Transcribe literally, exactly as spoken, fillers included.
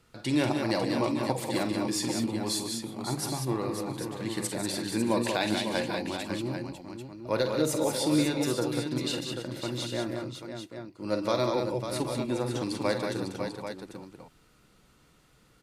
Dinge hat man ja auch immer im Kopf, die einem ein bisschen unbewusst Angst machen oder so. Das will ich jetzt gar nicht sagen. Das sind nur Kleinigkeiten eigentlich. Aber das alles aufsummiert, so, das hat mich einfach nicht lernen können. Und dann war dann auch Zug, wie gesagt, schon so weit.